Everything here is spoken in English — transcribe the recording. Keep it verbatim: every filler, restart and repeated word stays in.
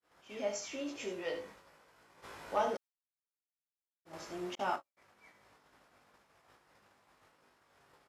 She has three children. One is a Muslim child.